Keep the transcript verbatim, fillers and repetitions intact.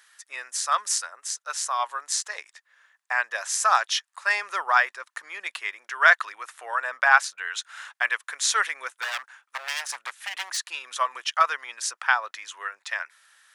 in some sense, a sovereign state, and as such claim the right of communicating directly with foreign ambassadors and of concerting with them the means of defeating schemes on which other municipalities were intent.